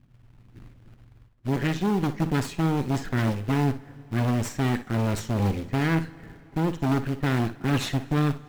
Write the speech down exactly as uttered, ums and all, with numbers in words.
Le régime d'occupation israélien a lancé un assaut militaire contre l'hôpital Al-Shifa